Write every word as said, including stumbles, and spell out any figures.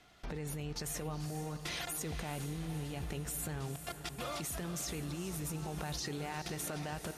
Presente a seu amor, seu carinho e atenção. Estamos felizes em compartilhar essa data